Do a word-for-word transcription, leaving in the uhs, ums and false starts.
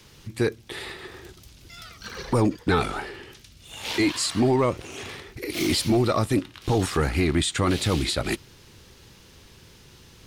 That... Well, no. It's more... Uh, it's more that I think Porphyra here is trying to tell me something.